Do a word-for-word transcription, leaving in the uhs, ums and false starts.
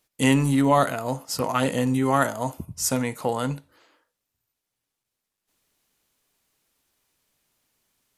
in U R L, so in U R L, semicolon,